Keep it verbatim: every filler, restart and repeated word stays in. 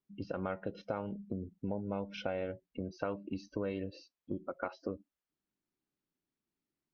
is a market town in Monmouthshire in South East Wales with a castle.